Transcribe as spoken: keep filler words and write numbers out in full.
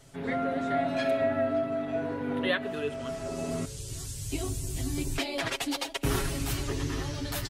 Yeah, I could do this one.